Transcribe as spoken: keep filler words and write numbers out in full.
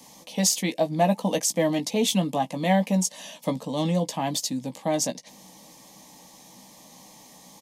history of medical experimentation on Black Americans from colonial times to the present.